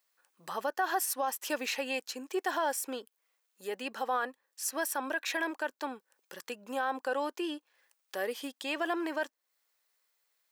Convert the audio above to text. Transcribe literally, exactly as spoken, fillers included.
भवतः स्वास्थ्यविषये चिन्तितः अस्मि। यदि भवान् स्वसंरक्षणं कर्तुं प्रतिज्ञां करोति तर्हि केवलं निवर्